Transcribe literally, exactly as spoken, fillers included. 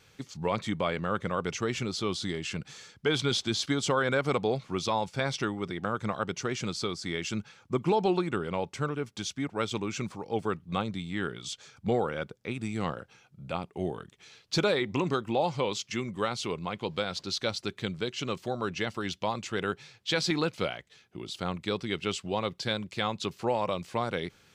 Brought to you by American Arbitration Association. Business disputes are inevitable. Resolve faster with the American Arbitration Association, the global leader in alternative dispute resolution for over ninety years. More at A D R dot org. Today, Bloomberg Law hosts June Grasso and Michael Best discuss the conviction of former Jefferies bond trader Jesse Litvak, who was found guilty of just one of ten counts of fraud on Friday.